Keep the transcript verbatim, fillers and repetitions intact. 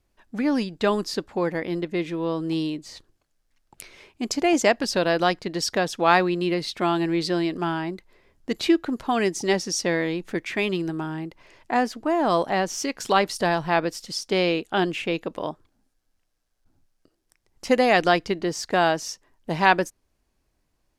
really don't support our individual needs. In today's episode, I'd like to discuss why we need a strong and resilient mind, the two components necessary for training the mind, as well as six lifestyle habits to stay unshakable. Today, I'd like to discuss the habits